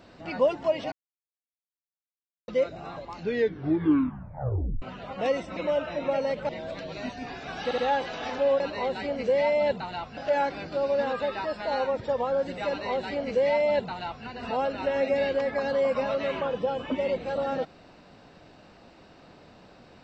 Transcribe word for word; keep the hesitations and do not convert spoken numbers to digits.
গোল परिषद दुई एक गोल मैं इस्तेमाल वाले का অসীম দেব আক্রমণে আসার চেষ্টা অবশ্য ভালো দিচ্ছেন অসীম দেব বল পেয়ে গেলেন এখানে এগারো নম্বর জার্সির খেলোয়াড়